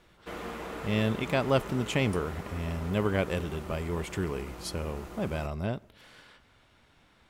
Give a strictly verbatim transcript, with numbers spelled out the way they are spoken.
And it got left in the chamber and never got edited by yours truly. So my bad on that.